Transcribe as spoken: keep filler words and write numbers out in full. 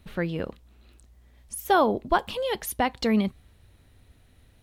for you. So, what can you expect during a